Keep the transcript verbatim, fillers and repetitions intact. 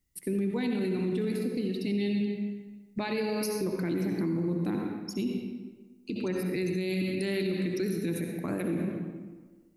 es que es muy bueno. Digamos, yo he visto que ellos tienen varios locales acá en Bogotá, ¿sí? Y pues es de, de lo que tú dices, de hacer cuaderno.